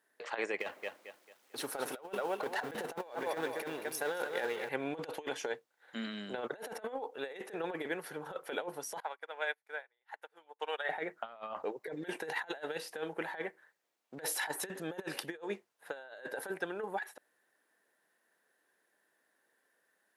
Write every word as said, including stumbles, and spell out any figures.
في حاجه زي كده. شوف انا في الاول الاول كنت حبيت اتابعه قبل كده من كام كام سنه، يعني هي مده طويله شويه. لما بدات اتابعه لقيت ان هم جايبينه في, في الاول في الصحراء كده واقف كده، يعني حتى في البطوله ولا اي حاجه. اه وكملت الحلقه ماشي تمام كل حاجه، بس حسيت بملل كبير قوي فاتقفلت منه. واحد